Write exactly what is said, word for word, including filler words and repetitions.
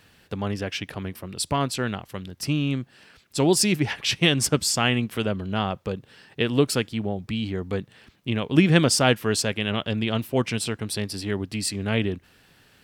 the money's actually coming from the sponsor, not from the team. So we'll see if he actually ends up signing for them or not, but it looks like he won't be here. But, you know, leave him aside for a second and, and the unfortunate circumstances here with D C United.